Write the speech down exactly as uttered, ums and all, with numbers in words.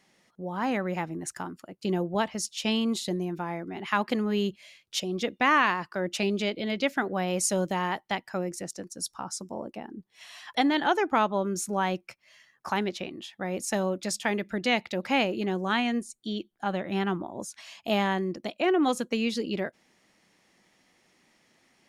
why are we having this conflict? You know, what has changed in the environment? How can we change it back or change it in a different way so that that coexistence is possible again? And then other problems like climate change, right? So just trying to predict, okay, you know, lions eat other animals, and the animals that they usually eat are